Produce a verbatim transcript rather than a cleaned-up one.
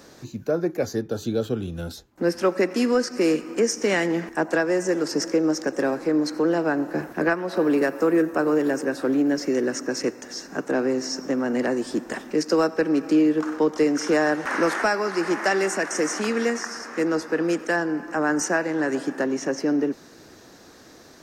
digital de casetas y gasolinas. Nuestro objetivo es que este año, a través de los esquemas que trabajemos con la banca, hagamos obligatorio el pago de las gasolinas y de las casetas a través de manera digital. Esto va a permitir potenciar los pagos digitales accesibles que nos permitan avanzar en la digitalización del